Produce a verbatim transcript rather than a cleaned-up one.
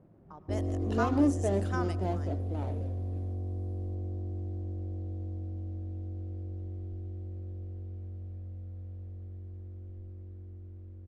I'll bet that Papa's is a comic one.